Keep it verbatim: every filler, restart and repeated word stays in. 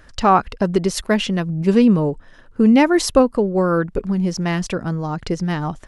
talked of the discretion of Grimaud, who never spoke a word but when his master unlocked his mouth.